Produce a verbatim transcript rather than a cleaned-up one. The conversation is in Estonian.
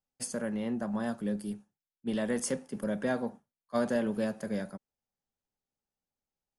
restorani enda majaglögi, mille retsepti pole peaaegu kade lugejatega jaganud.